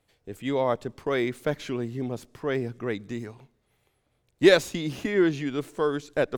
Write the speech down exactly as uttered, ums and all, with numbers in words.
If you are to pray effectually, you must pray a great deal. Yes, he hears you the first at the